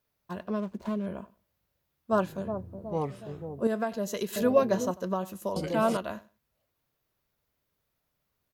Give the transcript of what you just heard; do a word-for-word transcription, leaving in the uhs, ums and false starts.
Men varför tränar du då? Varför? Varför? Och jag verkligen så ifrågasatte varför folk tränade.